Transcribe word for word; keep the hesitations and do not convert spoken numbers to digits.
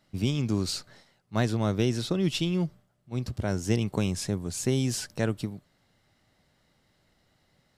Vindos mais uma vez, eu sou o Niltinho, muito prazer em conhecer vocês, quero que